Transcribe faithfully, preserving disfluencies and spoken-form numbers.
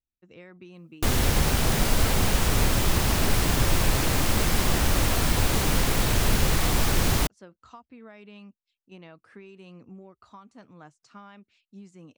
with Airbnb. So copywriting, you know, creating more content in less time, using